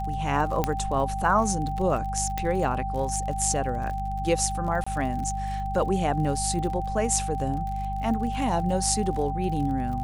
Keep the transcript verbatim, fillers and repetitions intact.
We have over twelve thousand books, periodicals, et cetera, gifts from our friends, but we have no suitable place for them, and we have no suitable reading room.